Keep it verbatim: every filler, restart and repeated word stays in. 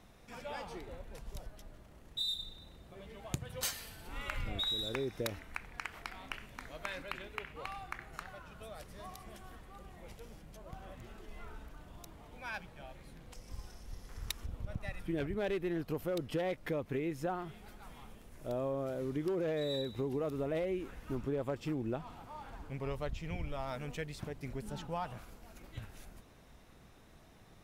Ecco la rete. Va bene, prendi il gruppo. Faccio trovare. Come la picchiavi? La prima rete nel trofeo Jack presa, uh, un rigore procurato da lei, non poteva farci nulla? Non potevo farci nulla, non c'è rispetto in questa squadra.